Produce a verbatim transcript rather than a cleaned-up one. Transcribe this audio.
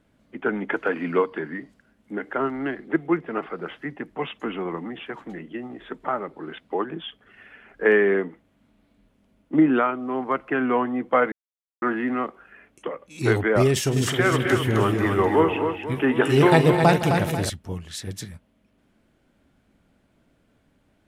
ήταν η καταλληλότερη να κάνουν. Δεν μπορείτε να φανταστείτε πόσες πεζοδρομίες έχουν γίνει σε πάρα πολλές πόλεις. Ε, Μιλάνο, Βαρκελόνη, Παρίσι, Βερολίνο. Οι οποίες όμως ξέρω ποιος είναι ο αντίλογος και γι' αυτό είχαν πάρκινγκ αυτές οι πόλεις, έτσι.